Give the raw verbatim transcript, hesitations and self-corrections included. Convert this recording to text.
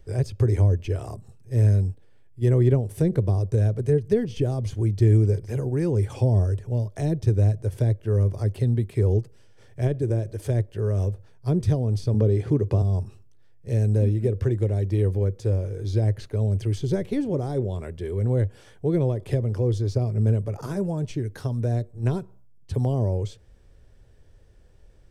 that's a pretty hard job. And, you know, you don't think about that, but there, there's jobs we do that, that are really hard. Well, add to that the factor of I can be killed. Add to that the factor of I'm telling somebody who to bomb. And uh, you get a pretty good idea of what uh, Zach's going through. So, Zach, here's what I want to do. And we're, we're going to let Kevin close this out in a minute. But I want you to come back, not tomorrow's,